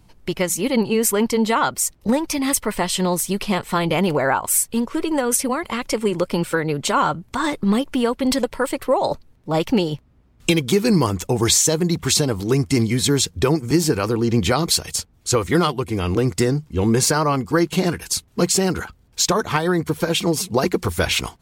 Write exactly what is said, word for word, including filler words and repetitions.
Because you didn't use LinkedIn Jobs. LinkedIn has professionals you can't find anywhere else, including those who aren't actively looking for a new job, but might be open to the perfect role, like me. In a given month, over seventy percent of LinkedIn users don't visit other leading job sites. So if you're not looking on LinkedIn, you'll miss out on great candidates, like Sandra. Start hiring professionals like a professional.